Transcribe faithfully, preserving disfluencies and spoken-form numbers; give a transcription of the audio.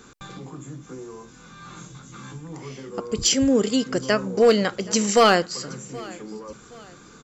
а почему рико так больно одеваются